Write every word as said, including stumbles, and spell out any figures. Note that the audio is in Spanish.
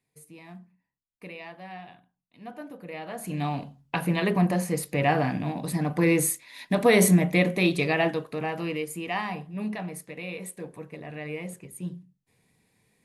Decía, creada, no tanto creada, sino a final de cuentas esperada, ¿no? O sea, no puedes, no puedes meterte y llegar al doctorado y decir, ay, nunca me esperé esto, porque la realidad es que sí.